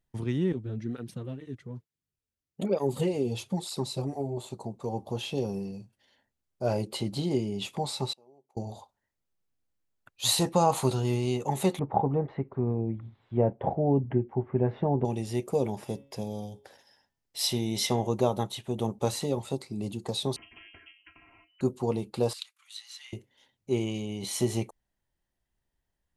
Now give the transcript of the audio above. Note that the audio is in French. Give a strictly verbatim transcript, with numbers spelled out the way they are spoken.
ouvrier ou bien du même salarié, tu vois? Ouais, en vrai, je pense sincèrement ce qu'on peut reprocher euh, a été dit et je pense sincèrement pour je sais pas, faudrait en fait, le problème, c'est qu'il y a trop de population dans les écoles, en fait, heu, si si on regarde un petit peu dans le passé, en fait, l'éducation, c'est que pour les classes les plus aisées et ces écoles